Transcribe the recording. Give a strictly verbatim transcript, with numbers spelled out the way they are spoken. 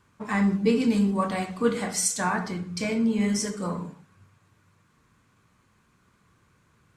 I'm beginning what I could have started ten years ago.